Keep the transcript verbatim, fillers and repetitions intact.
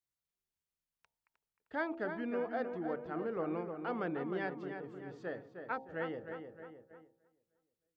Kanka bi no adi watermelon no ama n'ani agye ɛfiri sɛ aprɛ yɛ da.